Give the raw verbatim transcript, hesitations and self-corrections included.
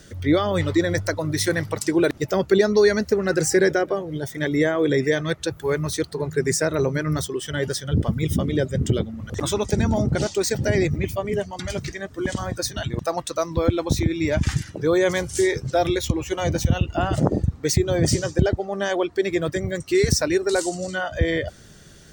privados y no tienen esta condición en particular. Y estamos peleando obviamente por una tercera etapa. La finalidad o la idea nuestra es poder, ¿no es cierto?, concretizar a lo menos una solución habitacional para mil familias dentro de la comuna. Nosotros tenemos un catastro de cerca de diez mil familias más o menos que tienen problemas habitacionales. Estamos tratando de ver la posibilidad de obviamente darle solución habitacional a vecinos y vecinas de la comuna de Hualpén y que no tengan que salir de la comuna eh,